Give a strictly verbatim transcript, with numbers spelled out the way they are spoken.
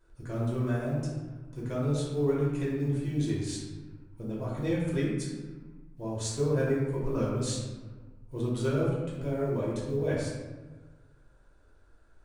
The guns were manned, the gunners already kindling fuses, when the Buccaneer fleet, while still heading for Palomas, was observed to bear away to the west.